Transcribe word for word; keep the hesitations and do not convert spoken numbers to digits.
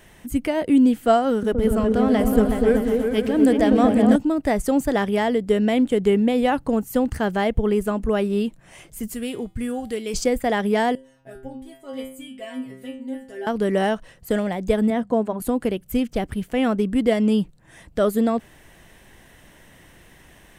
Le syndicat Unifor, représentant la Sorfleur, réclame notamment une augmentation salariale de même que de meilleures conditions de travail pour les employés. Situé au plus haut de l'échelle salariale, un pompier forestier gagne vingt-neuf dollars de l'heure selon la dernière convention collective qui a pris fin en début d'année. Dans une entreprise